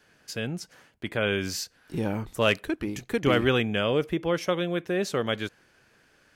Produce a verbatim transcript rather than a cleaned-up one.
sins, because yeah, it's like, could be. Could do be. I really know if people are struggling with this, or am I just